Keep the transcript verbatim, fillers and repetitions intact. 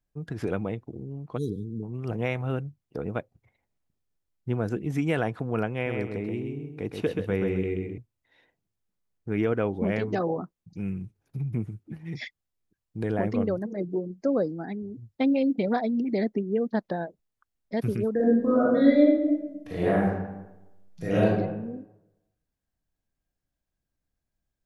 thực sự là mấy anh cũng có thể anh muốn lắng nghe em hơn kiểu như vậy, nhưng mà dĩ, dĩ nhiên là anh không muốn lắng nghe về cái cái chuyện về người yêu đầu của Mối tình em. đầu à? Ừ. Nên là Mối em tình còn đầu năm mười bốn tuổi mà anh anh anh thế mà anh nghĩ đấy là tình yêu thật à? Đấy là tình yêu đơn phương đấy. thế à, thế là Đấy.